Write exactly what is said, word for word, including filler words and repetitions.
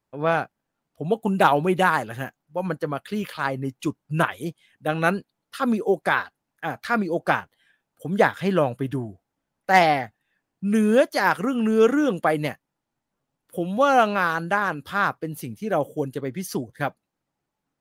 ว่าผมว่าคุณเดาไม่ได้แล้วฮะว่ามันจะมาคลี่คลายในจุดไหนดังนั้นถ้ามีโอกาสอ่ะถ้ามีโอกาสผมอยากให้ลองไปดูแต่เหนือจากเรื่องเนื้อเรื่องไปเนี่ยผมว่างานด้านภาพเป็นสิ่งที่เราควรจะไปพิสูจน์ครับ